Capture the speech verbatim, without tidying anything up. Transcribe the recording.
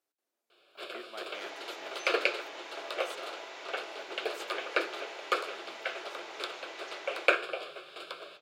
give my hands a chance to move on the side. I think it's